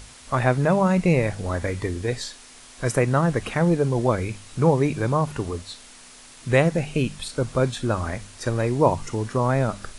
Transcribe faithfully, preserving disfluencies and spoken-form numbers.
I have no idea why they do this, as they neither carry them away nor eat them afterwards. There the heaps the buds lie till they rot or dry up,